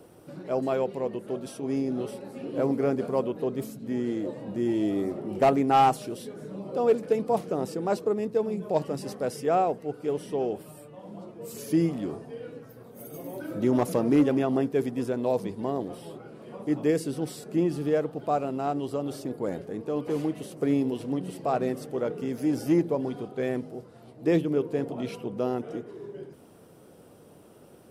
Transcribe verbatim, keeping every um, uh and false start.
É o maior produtor de suínos, é um grande produtor de, de, de galináceos. Então ele tem importância, mas para mim tem uma importância especial porque eu sou filho de uma família, minha mãe teve dezenove irmãos e desses uns quinze vieram para o Paraná nos anos cinquenta. Então eu tenho muitos primos, muitos parentes por aqui, visito há muito tempo, desde o meu tempo de estudante.